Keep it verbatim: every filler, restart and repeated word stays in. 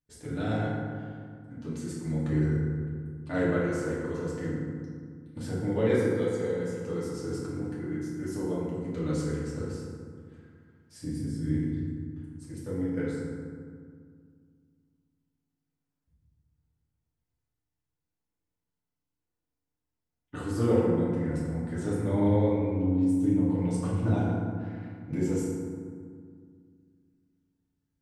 estelar. Entonces, como que hay varios, hay cosas que, o sea, como varias situaciones y todo eso, o sea, es como que es- de eso va un poquito la serie, ¿sabes? Sí, sí, sí. Sí, está muy interesante. Justo las románticas, como que esas no, no he visto y no conozco nada de esas.